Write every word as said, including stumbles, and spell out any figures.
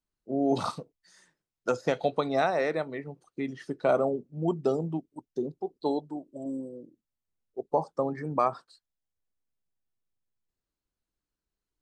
O assim, a companhia aérea mesmo, porque eles ficaram mudando o tempo todo o o portão de embarque.